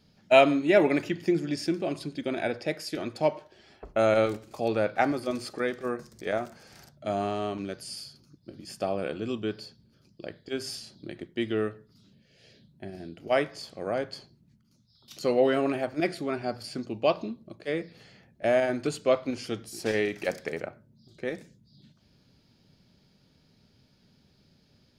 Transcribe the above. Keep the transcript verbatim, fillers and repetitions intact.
Um, yeah, we're going to keep things really simple. I'm simply going to add a text here on top, uh, call that Amazon scraper. Yeah, um, let's maybe style it a little bit like this, make it bigger and white. All right. So what we want to have next, we want to have a simple button. Okay, and this button should say get data. Okay.